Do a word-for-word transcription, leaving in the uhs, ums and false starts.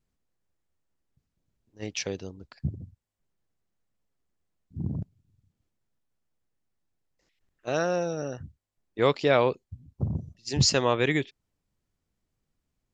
Ne çaydanlık? Ha, yok ya o bizim semaveri götür.